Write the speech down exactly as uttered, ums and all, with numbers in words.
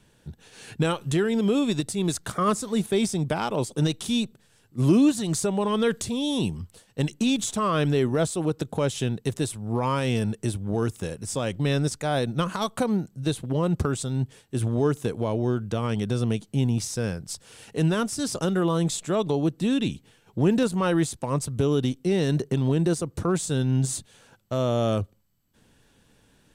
Now, during the movie, the team is constantly facing battles, and they keep losing someone on their team. And each time they wrestle with the question if this Ryan is worth it. It's like, man, this guy, now how come this one person is worth it while we're dying? It doesn't make any sense. And that's this underlying struggle with duty. When does my responsibility end, and when does a person's uh